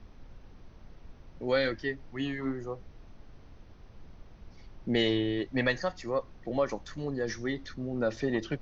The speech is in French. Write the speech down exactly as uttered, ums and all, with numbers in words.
Ouais, ok. Oui, oui, oui, je vois. Mais, mais Minecraft, tu vois, pour moi, genre, tout le monde y a joué, tout le monde a fait les trucs.